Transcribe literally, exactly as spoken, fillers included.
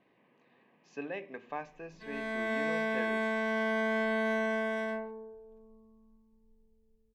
Select the fastest way to Eunos Terrace.